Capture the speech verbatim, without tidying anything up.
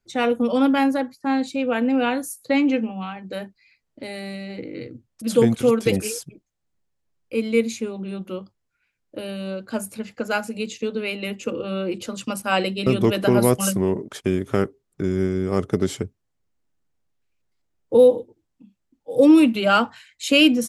Sherlock Holmes. Ona benzer bir tane şey var. Ne vardı? Stranger mı vardı? Ee, bir Stranger doktor da Things. elleri şey oluyordu. Ee, kaz, trafik kazası geçiriyordu ve elleri ço- e, çalışmaz hale Ha, geliyordu ve Doktor daha sonra Watson o şey kar- e, arkadaşı. o o muydu ya? Şeydi